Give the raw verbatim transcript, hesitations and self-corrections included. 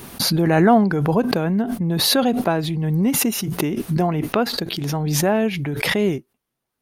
de la langue bretonne ne serait pas une nécessité dans les postes qu'ils envisagent de créer.